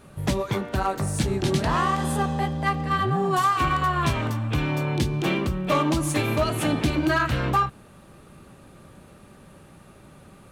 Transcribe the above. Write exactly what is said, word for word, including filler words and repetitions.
Foi um tal de segurar essa peteca no ar, como se fosse empinar.